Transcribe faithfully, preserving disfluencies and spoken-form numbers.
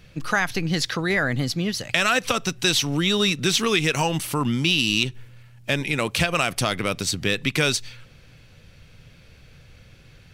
crafting his career and his music. And I thought that this really, this really hit home for me. And, you know, Kevin and I have talked about this a bit because